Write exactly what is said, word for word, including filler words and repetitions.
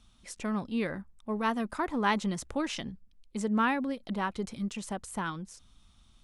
external ear, or rather cartilaginous portion, is admirably adapted to intercept sounds.